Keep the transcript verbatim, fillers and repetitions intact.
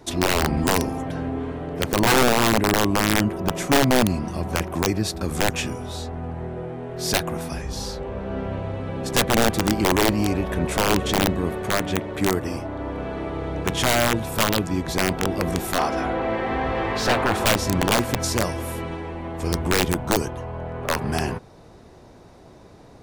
long road, that the loyal wanderer learned the true meaning of that greatest of virtues, sacrifice. Stepping into the irradiated control chamber of Project Purity, the child followed the example of the father, sacrificing life itself for the greater good of man.